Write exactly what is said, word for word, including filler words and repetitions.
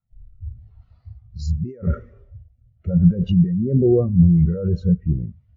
Сбер, когда тебя не было, мы играли с Афиной.